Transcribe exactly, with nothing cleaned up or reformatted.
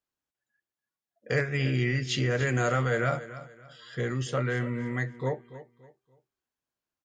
Herri-iritziaren arabera, Jerusalemeko